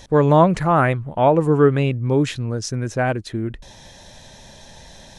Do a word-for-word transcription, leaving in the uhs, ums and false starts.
For a long time, Oliver remained motionless in this attitude.